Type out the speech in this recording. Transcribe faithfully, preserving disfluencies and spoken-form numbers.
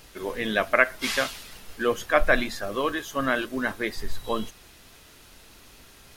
En la práctica, los catalizadores son algunas veces construidos